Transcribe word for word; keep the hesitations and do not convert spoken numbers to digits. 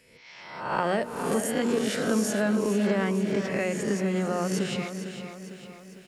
Ale v podstatě už v tom svém povídání teďka, jak jste zmiňovala, co všechno